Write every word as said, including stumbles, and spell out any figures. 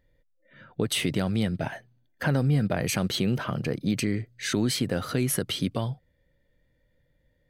我取掉面板，看到面板上平躺着一只熟悉的黑色皮包。